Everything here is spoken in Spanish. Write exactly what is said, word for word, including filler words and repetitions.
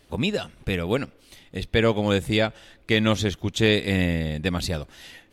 comida, pero bueno, espero, como decía, que no se escuche eh, demasiado.